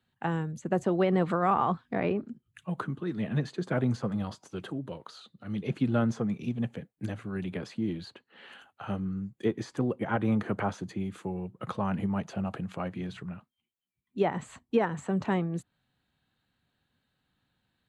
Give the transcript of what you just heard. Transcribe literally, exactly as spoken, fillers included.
Um, so that's a win overall, right? Oh, completely. And it's just adding something else to the toolbox. I mean, if you learn something, even if it never really gets used, um, it is still adding capacity for a client who might turn up in five years from now. Yes. Yeah. Sometimes